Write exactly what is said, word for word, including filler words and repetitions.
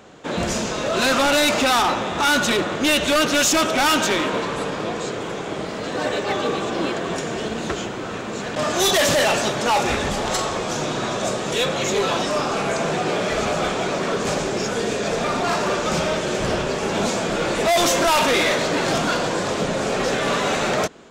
Lewa ręka, Andrzej, nie, drąc do środka, Andrzej. Uderz teraz od prawej. Nie bój się. Połóż prawy jest.